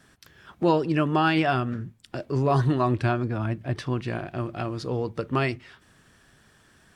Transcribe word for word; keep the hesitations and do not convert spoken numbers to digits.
Well, you know, my um, a long, long time ago, I, I told you I, I was old, but my